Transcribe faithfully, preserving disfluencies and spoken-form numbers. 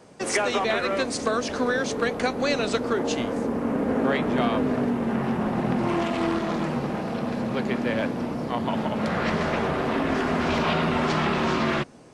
Steve Addington's first career Sprint Cup win as a crew chief. Great job. Look at that. Oh.